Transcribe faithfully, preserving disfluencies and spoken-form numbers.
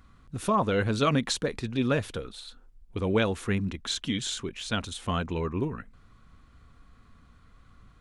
The father has unexpectedly left us, with a well-framed excuse which satisfied Lord Loring.